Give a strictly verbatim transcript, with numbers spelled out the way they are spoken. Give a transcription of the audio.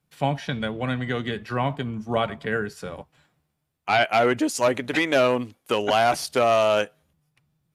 function that wanted me to go get drunk and ride a carousel. I, I would just like it to be known, the last uh,